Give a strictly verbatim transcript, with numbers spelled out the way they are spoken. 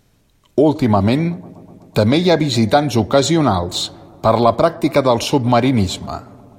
Últimament, també hi ha visitants ocasionals per la pràctica del submarinisme.